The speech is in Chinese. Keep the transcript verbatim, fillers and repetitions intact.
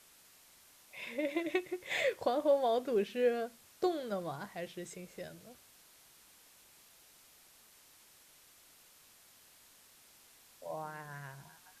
黄喉毛肚是冻的吗？还是新鲜的？哇，